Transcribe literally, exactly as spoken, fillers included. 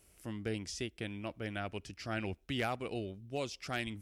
from being sick and not being able to train, or be able, or was training